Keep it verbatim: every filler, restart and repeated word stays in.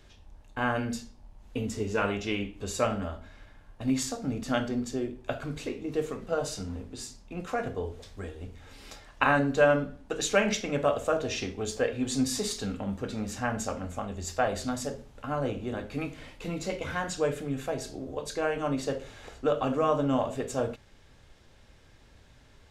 and into his Ali G persona, and he suddenly turned into a completely different person. It was incredible, really. And um, but the strange thing about the photo shoot was that he was insistent on putting his hands up in front of his face, and I said, Ali, you know, can you can you take your hands away from your face? What's going on? He said, look, I'd rather not if it's okay.